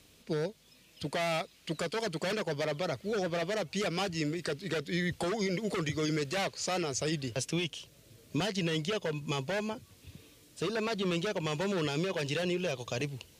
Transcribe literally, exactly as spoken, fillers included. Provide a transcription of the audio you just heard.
Po tuka tukatoka tukaenda kwa barabara. Huko kwa barabara pia maji huko ndiko imejaa sana zaidi. Last week maji inaingia kwa maboma. Sasa ile maji imeingia kwa maboma unahamia kwa jirani yule yako karibu.